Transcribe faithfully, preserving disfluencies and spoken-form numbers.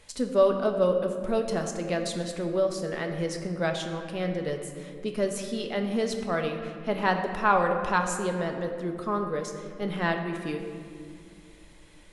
to vote a vote of protest against Mister Wilson and his congressional candidates, because he and his party had had the power to pass the amendment through Congress and had refused.